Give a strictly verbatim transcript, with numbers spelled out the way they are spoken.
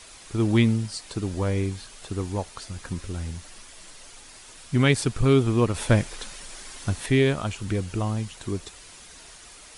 To the winds, to the waves, to the rocks I complain. You may suppose with what effect I fear I shall be obliged to it.